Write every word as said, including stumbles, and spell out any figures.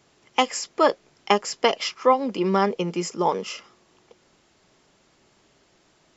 experts expect strong demand in this launch